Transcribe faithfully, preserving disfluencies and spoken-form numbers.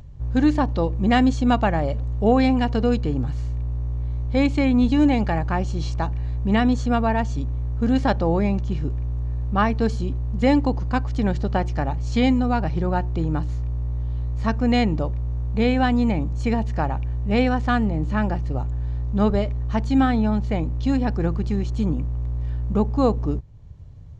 ふるさと南島原へ応援が届いています。へいせいにじゅうねんから開始した南島原市ふるさと応援寄付、毎年全国各地の人たちから支援の輪が広がっています。昨年度れいわにねんしがつかられいわさんねんさんがつは延べはちまんよんせんきゅうひゃくろくじゅうななにん、ろくおく